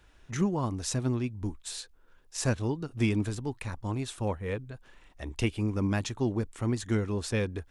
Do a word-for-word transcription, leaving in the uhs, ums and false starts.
drew on the seven-league boots, settled the invisible cap on his forehead, and taking the magical whip from his girdle, said,